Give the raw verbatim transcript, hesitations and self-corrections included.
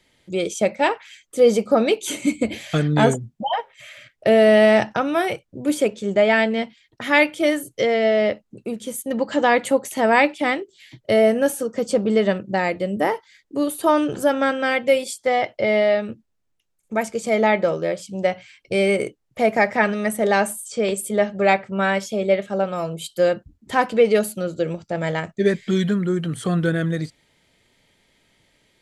bir şaka. Trajikomik aslında. Anlıyorum. Ee, ama bu şekilde yani herkes e, ülkesini bu kadar çok severken e, nasıl kaçabilirim derdinde. Bu son zamanlarda işte e, başka şeyler de oluyor. Şimdi e, P K K'nın mesela şey silah bırakma şeyleri falan olmuştu. Takip ediyorsunuzdur muhtemelen. Evet, duydum duydum son dönemler